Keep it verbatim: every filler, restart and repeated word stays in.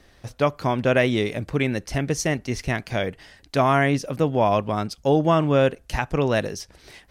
dot com dot a u and put in the ten percent discount code Diaries of the Wild Ones, all one word, capital letters.